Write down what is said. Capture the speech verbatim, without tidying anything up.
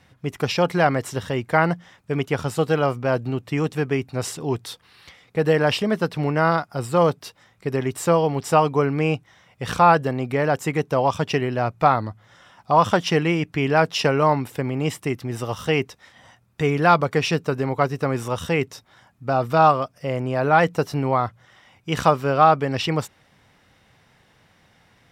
מתקשות לאמץ לחיקן ומתייחסות אליו בעדנותיות ובהתנשאות. כדי להשלים את התמונה הזאת, כדי ליצור מוצר גולמי אחד, אני גאה להציג את האורחת שלי להפעם. האורחת שלי היא פעילת שלום, פמיניסטית, מזרחית, פעילה בקשת הדמוקרטית המזרחית. בעבר ניהלה את התנועה. היא חברה בנשים...